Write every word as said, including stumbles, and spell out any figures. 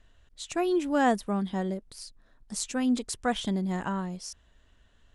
Strange words were on her lips, a strange expression in her eyes.